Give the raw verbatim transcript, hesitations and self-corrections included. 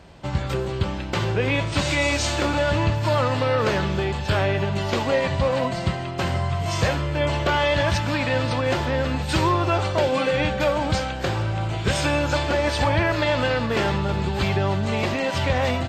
They took a student farmer and they tied him to a post. They sent their finest greetings with him to the Holy Ghost. This is a place where men are men and we don't need his kind.